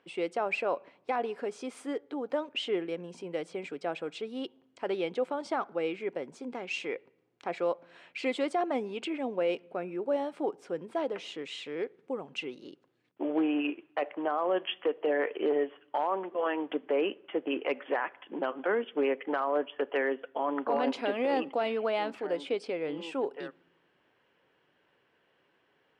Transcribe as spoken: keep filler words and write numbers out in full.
学教授亚历克西斯·杜登是联名信的签署教授之一，他的研究方向为日本近代史。他说，史学家们一致认为，关于慰安妇存在的史实不容置疑。We acknowledge that there is ongoing debate to the exact numbers. We acknowledge that there is ongoing debate. 我们承认关于慰安妇的确切人数。